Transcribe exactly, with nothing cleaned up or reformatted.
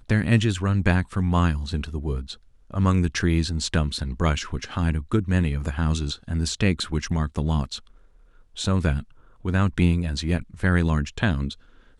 Their edges run back for miles into the woods, among the trees and stumps and brush which hide a good many of the houses and the stakes which mark the lots, so that, without being as yet very large towns,